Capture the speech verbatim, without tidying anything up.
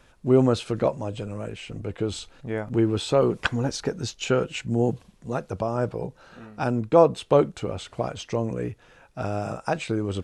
we almost forgot my generation because yeah. we were so, come on, let's get this church more like the Bible. Mm. And God spoke to us quite strongly. Uh, actually, there was a